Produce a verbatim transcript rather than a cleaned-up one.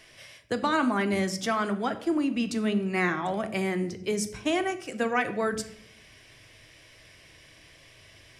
The bottom line is, John, what can we be doing now? And is panic the right word